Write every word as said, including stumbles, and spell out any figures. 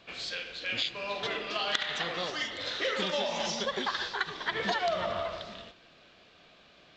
September, we're like